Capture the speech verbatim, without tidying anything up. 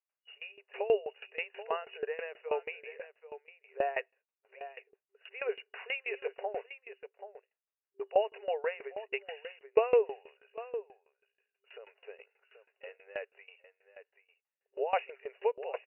he told state-sponsored N F L media that the Steelers' previous opponent, the Baltimore Ravens, exposed some things, and that the Washington football